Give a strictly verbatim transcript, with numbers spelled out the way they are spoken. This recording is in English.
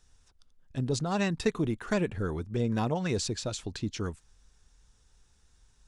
And does not antiquity credit her with being not only a successful teacher of